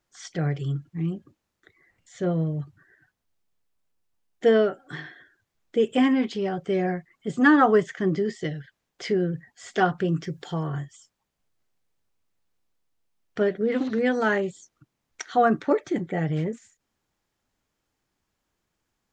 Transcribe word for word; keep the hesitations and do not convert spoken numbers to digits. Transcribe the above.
starting, right? So the the energy out there is not always conducive to stopping to pause. But we don't realize how important that is.